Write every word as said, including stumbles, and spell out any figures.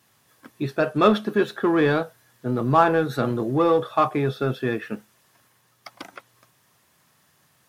He spent most of his career in the minors and the World Hockey Association.